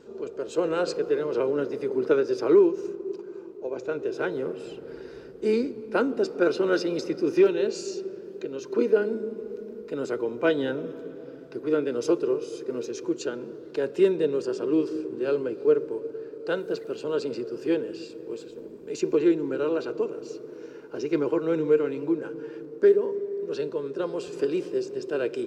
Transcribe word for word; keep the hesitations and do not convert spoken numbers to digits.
Pues personas que tenemos algunas dificultades de salud o bastantes años y tantas personas e instituciones que nos cuidan, que nos acompañan, que cuidan de nosotros, que nos escuchan, que atienden nuestra salud de alma y cuerpo. Tantas personas e instituciones, pues es imposible enumerarlas a todas, así que mejor no enumero ninguna, pero nos encontramos felices de estar aquí.